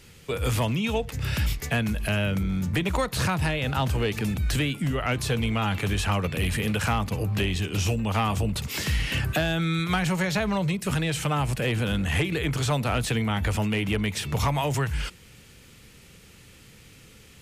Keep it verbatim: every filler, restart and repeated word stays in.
van Nierop. En um, binnenkort gaat hij een aantal weken twee uur uitzending maken. Dus hou dat even in de gaten op deze zondagavond. Um, maar zover zijn we nog niet. We gaan eerst vanavond even een hele interessante uitzending maken van Media Mix. Een programma over